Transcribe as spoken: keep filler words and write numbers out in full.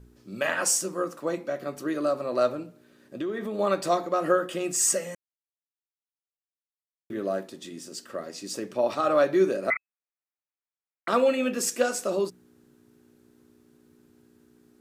Massive earthquake back on three eleven eleven. And do we even want to talk about Hurricane Sandy? Give your life to Jesus Christ. You say, Paul, how do I do that? I won't even discuss the whole